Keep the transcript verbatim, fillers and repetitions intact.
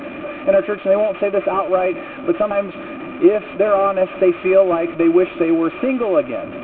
in our church, and they won't say this outright, but sometimes if they're honest, they feel like they wish they were single again.